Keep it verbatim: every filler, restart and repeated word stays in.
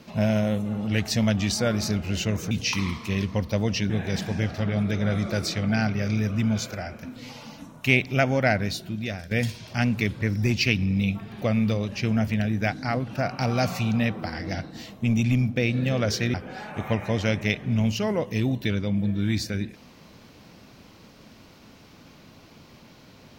eh, lezioni magistrali del professor Fucci, che è il portavoce che ha scoperto le onde gravitazionali, le ha dimostrate, che lavorare e studiare anche per decenni, quando c'è una finalità alta, alla fine paga. Quindi l'impegno, la serietà è qualcosa che non solo è utile da un punto di vista di